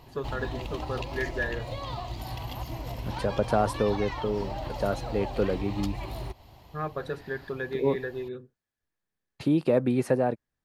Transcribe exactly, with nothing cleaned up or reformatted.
सौ साढ़े तीन सौ पर प्लेट जाएगा। अच्छा पचास लोगे तो पचास प्लेट तो लगेगी। हाँ पचास प्लेट तो लगेगी तो, ही लगेगी। ठीक है बीस हजार